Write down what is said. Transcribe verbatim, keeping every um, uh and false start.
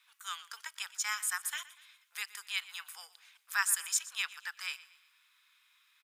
cường công tác kiểm tra, giám sát, việc thực hiện nhiệm vụ và xử lý trách nhiệm của tập thể.